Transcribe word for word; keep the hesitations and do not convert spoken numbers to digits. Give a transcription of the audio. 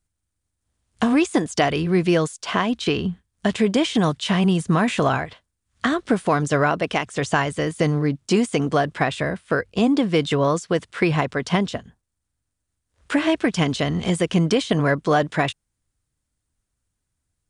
A recent study reveals Tai Chi, a traditional Chinese martial art, outperforms aerobic exercises in reducing blood pressure for individuals with prehypertension. Prehypertension is a condition where blood pressure